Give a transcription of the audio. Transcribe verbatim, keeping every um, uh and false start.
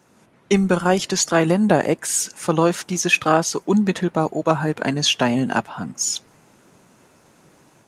Im Bereich des Dreiländerecks verläuft diese Straße unmittelbar oberhalb eines steilen Abhangs.